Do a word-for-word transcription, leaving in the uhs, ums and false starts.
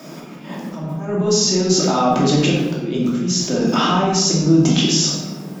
Comparable sales are projected to increase the high single digits.